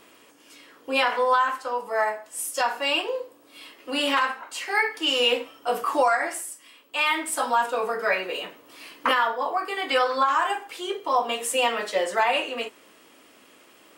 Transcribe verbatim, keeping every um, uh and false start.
We have leftover stuffing. We have turkey, of course, and some leftover gravy. Now, what we're gonna do, a lot of people make sandwiches, right? You make